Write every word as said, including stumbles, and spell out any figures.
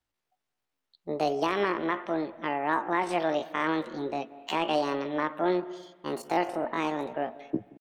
The llama mapun are largely found in the Cagayan Mapun and Turtle Island group.